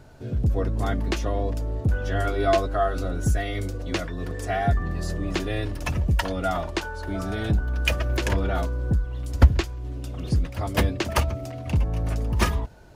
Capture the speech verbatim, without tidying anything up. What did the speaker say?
For the climate control, generally all the cars are the same. You have a little tab, you just squeeze it in, pull it out. Squeeze it in, pull it out. I'm just gonna come in,